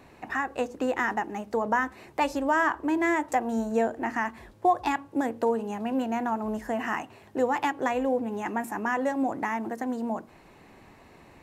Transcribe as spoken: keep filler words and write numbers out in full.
ภาพ เอช ดี อาร์ แบบในตัวบ้างแต่คิดว่าไม่น่าจะมีเยอะนะคะพวกแอปเหมยตูอย่างเงี้ยไม่มีแน่นอนตรงนี้เคยถ่ายหรือว่าแอป Lightroom อย่างเงี้ยมันสามารถเลือกโหมดได้มันก็จะมีโหมด